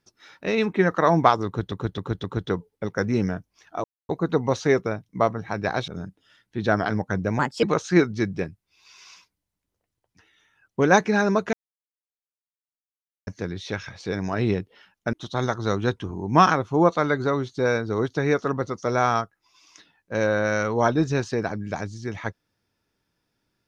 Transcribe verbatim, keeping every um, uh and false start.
يمكن يقرؤون بعض الكتب كتب كتب كتب القديمة أو كتب بسيطة، باب الحادي عشر في جامع المقدمات شيء بسيط جدا، ولكن هذا ما كان حتى للشيخ حسين مؤيد أن تطلق زوجته. ما أعرف هو طلق زوجته، زوجته هي طلبت الطلاق، آه والدها السيد عبد العزيز الحكيم